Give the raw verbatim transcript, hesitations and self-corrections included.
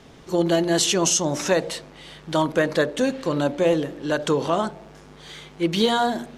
Les condamnations sont faites dans le Pentateuque, qu'on appelle la Torah. Eh bien,